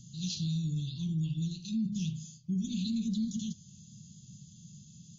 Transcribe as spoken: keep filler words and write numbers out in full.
احنا واروع والامتع وبيقول حليمه جدا ممكن